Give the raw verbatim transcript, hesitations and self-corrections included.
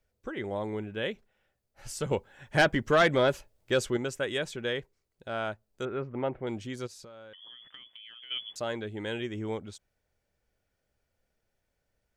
Pretty long-winded day. So, happy Pride Month. Guess we missed that yesterday. Uh, this is the month when Jesus uh, signed to humanity that he won't just